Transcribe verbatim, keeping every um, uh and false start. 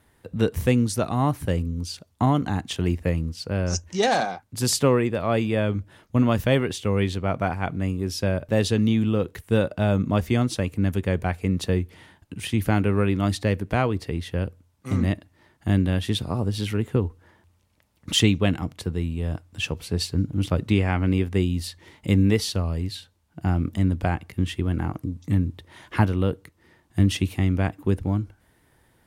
that things that are things aren't actually things. Uh, yeah. It's a story that I, um, one of my favourite stories about that happening is uh, there's a new look that um, my fiancée can never go back into. She found a really nice David Bowie t-shirt mm. in it, and uh, she's like, oh, this is really cool. She went up to the uh, the shop assistant and was like, do you have any of these in this size um, in the back? And she went out and, and had a look, and she came back with one.